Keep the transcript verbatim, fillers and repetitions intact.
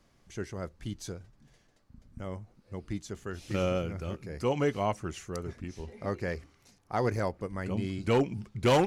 I'm sure she'll have pizza. No, no pizza for people. Uh, no? don't, okay. don't make offers for other people. Okay, I would help, but my don't, knee. Don't don't